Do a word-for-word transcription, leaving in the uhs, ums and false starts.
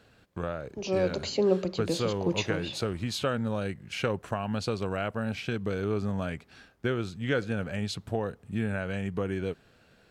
Right. Джо, yeah. я так сильно по тебе so, соскучилась. Okay, so he's starting to like show promise as a rapper and shit, but it wasn't like there was. You guys didn't have any support. You didn't have anybody that.